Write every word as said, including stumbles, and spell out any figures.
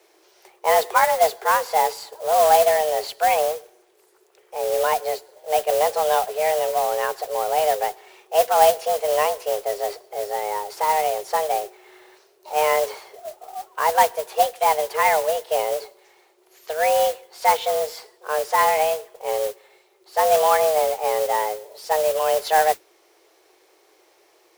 And as part of this process, a little later in the spring, and you might just make a mental note here and then we'll announce it more later, but April eighteenth and nineteenth is a, is a uh, Saturday and Sunday. And I'd like to take that entire weekend, three sessions on Saturday and Sunday morning and, and uh, Sunday morning service.